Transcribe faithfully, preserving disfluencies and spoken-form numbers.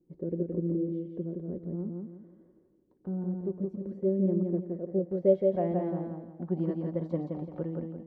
втори да промениш това, това и това. А, това, което си посел, няма как. Ако посееш края на годината, да речем тридесет и първи